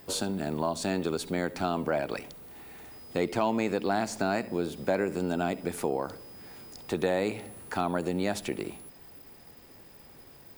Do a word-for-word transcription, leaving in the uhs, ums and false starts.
and Los Angeles Mayor Tom Bradley. They told me that last night was better than the night before, today calmer than yesterday.